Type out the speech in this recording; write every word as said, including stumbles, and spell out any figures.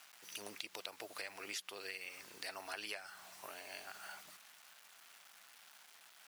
ningún tipo tampoco que hayamos visto de, de anomalía eh,